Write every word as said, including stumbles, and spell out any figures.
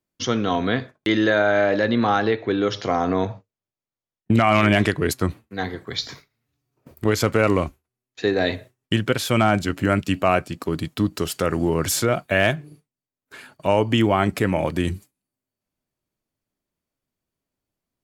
so il nome, il, l'animale, quello strano. No, non è neanche questo. Neanche questo. Vuoi saperlo? Sì, dai. Il personaggio più antipatico di tutto Star Wars è Obi-Wan Kenobi.